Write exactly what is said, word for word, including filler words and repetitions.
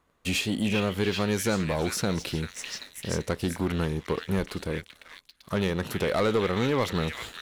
Dzisiaj idę na wyrywanie zęba, ósemki. E, takiej górnej, po... nie tutaj. O nie, jednak tutaj, ale dobra, no nieważne.